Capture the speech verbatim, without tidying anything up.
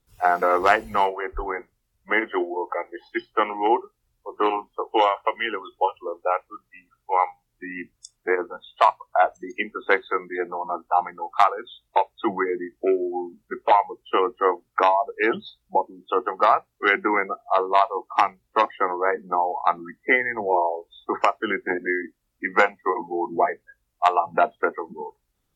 And uh, right now we're doing major work on the Siston Road. For those who are familiar with Butler, that would be from the, there's a stop at the intersection there known as Domino College up to where the old, the former Church of God is, Butler Church of God. We're doing a lot of construction right now on retaining walls to facilitate the eventual road widening along that stretch of road.